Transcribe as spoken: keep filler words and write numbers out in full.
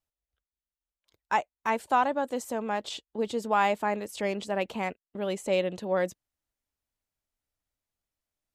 I, I've thought about this so much, which is why I find it strange that I can't really say it into words.